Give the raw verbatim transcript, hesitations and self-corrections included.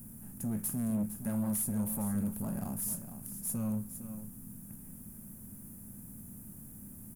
to a team that wants to go far in the playoffs. So